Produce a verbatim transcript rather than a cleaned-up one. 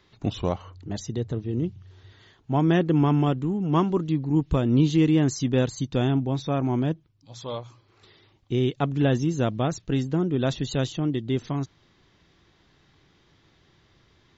Bonsoir. Merci d'être venu. Mohamed Mamadou, membre du groupe nigérien Cyber Citoyen. Bonsoir Mohamed. Bonsoir. Et Abdelaziz Abbas, président de l'association de défense